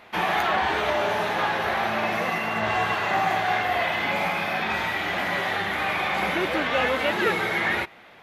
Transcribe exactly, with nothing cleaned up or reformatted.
Тут